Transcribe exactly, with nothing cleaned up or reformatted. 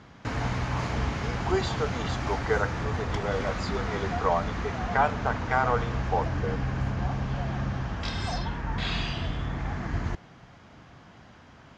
In questo disco, che racchiude divagazioni elettroniche, canta Caroline Potter.